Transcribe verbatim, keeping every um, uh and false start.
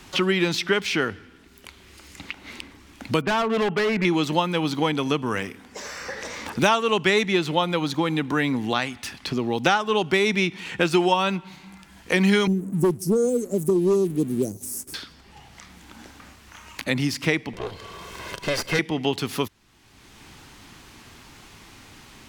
to read in Scripture. But that little baby was one that was going to liberate. That little baby is one that was going to bring light to the world. That little baby is the one in whom the joy of the world would rest. And he's capable. He's capable to fulfill.